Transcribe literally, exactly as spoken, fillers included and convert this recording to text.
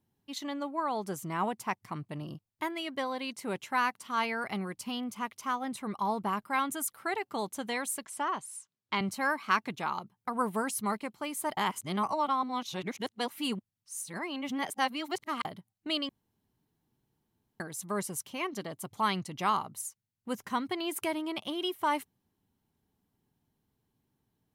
in the world is now a tech company, and the ability to attract, hire, and retain tech talent from all backgrounds is critical to their success. Enter Hackajob, a reverse marketplace that asks in all meaning versus candidates applying to jobs, with companies getting an eighty-five